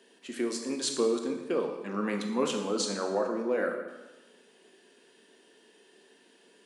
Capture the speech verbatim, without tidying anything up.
She feels indisposed and ill, and remains motionless in her watery lair.